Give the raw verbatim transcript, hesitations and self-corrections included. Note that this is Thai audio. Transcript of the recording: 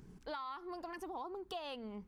เหรอมึงกำลังจะบอกว่ามึงเก่ง